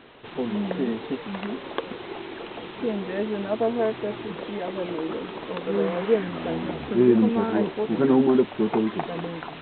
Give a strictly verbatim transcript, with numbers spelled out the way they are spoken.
Währenddessen aber halt, dass ich die aber nicht. Also, wir haben dann.